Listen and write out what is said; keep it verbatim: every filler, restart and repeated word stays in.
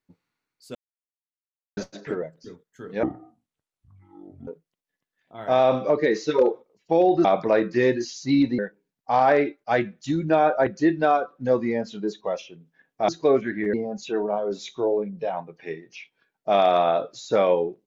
So that's correct. True. True. Yep. All right. Um, okay, so fold up, but I did see the. I I do not. I did not know the answer to this question. Uh, disclosure here. The answer when I was scrolling down the page. Uh, so